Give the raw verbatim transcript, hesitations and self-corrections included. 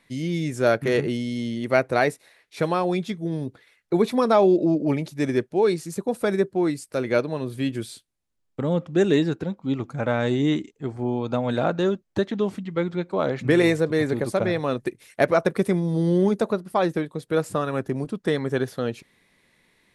Pisa, que é- Uhum. e vai atrás. Chama o Indigun. Eu vou te mandar o, o, o link dele depois e você confere depois, tá ligado, mano? Os vídeos. Pronto, beleza, tranquilo, cara. Aí eu vou dar uma olhada e eu até te dou um feedback do que, é que eu acho, né, do, Beleza, do beleza, eu conteúdo quero do saber, cara. mano. Tem- é, até porque tem muita coisa pra falar de teoria de conspiração, né? Mas tem muito tema interessante.